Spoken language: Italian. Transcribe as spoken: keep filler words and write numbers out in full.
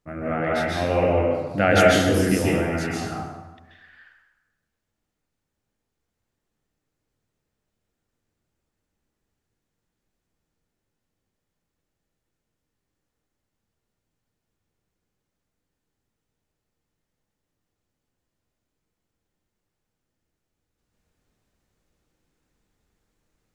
Ma dai, sono, dai, supposizione, ci sta.